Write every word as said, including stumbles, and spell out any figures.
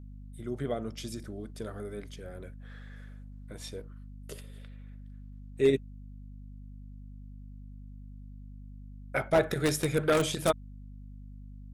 I lupi vanno uccisi tutti, una cosa del genere. Eh sì. E a parte queste che abbiamo citato.